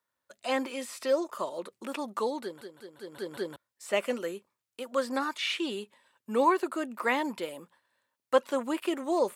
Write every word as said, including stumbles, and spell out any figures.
and is still called Little Golden. Secondly, it was not she, nor the good grandame, but the wicked wolf